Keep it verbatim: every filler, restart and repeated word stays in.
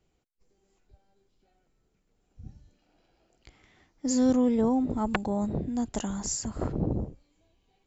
за рулем обгон на трассах